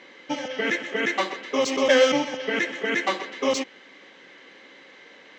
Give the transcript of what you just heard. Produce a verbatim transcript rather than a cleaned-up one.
Dos, dos, dos.